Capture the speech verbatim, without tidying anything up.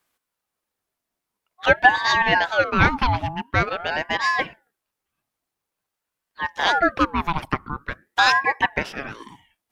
Yo pensé que nunca la de mi padre me la daré. Tengo que mover esta copa, tengo que pasar ahí.